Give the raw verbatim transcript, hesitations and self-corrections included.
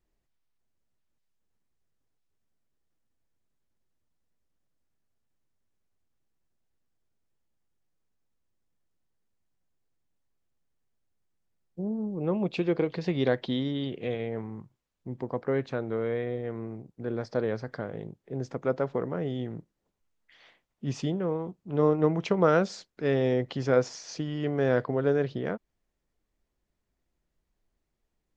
Uh, no mucho, yo creo que seguir aquí, em, un poco aprovechando de, em, de las tareas acá en, en esta plataforma y, y sí, no, no, no mucho más. Eh, quizás sí me da como la energía.